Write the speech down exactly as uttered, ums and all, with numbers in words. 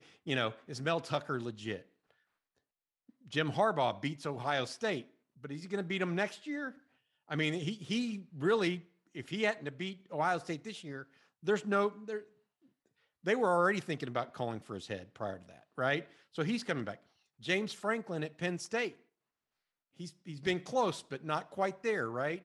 You know, is Mel Tucker legit? Jim Harbaugh beats Ohio State, but is he going to beat them next year? I mean, he he really, if he hadn't to beat Ohio State this year, there's no there. They were already thinking about calling for his head prior to that, right? So he's coming back. James Franklin at Penn State. He's he's been close, but not quite there, right?